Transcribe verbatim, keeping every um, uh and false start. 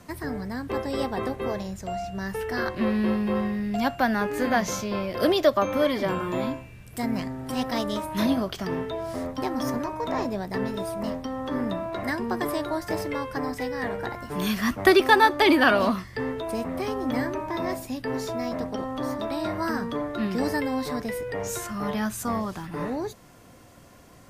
皆さんはナンパといえばどこを連想しますか？うーん、やっぱ夏だし、海とかプールじゃない？残念、正解です。何が起きたの？でもその答えではダメですね。うん、ナンパが成功してしまう可能性があるからです。願ったり叶ったりだろう。絶対にナンパが成功しないところ、それは餃子の王将です。うん、そりゃそうだな。